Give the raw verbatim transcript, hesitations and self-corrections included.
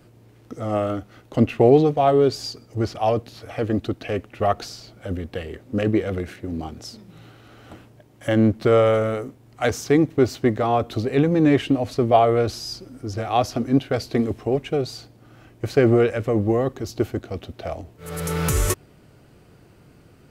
uh, control the virus without having to take drugs every day, maybe every few months. And uh, I think with regard to the elimination of the virus, there are some interesting approaches. If they will ever work, it's difficult to tell.